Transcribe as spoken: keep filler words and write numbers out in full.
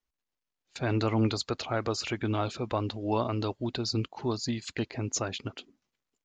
Veränderungen des Betreibers Regionalverband Ruhr an der Route sind kursiv gekennzeichnet.